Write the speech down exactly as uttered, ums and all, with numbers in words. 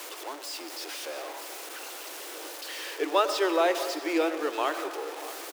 It wants you to fail. It wants your life to be unremarkable.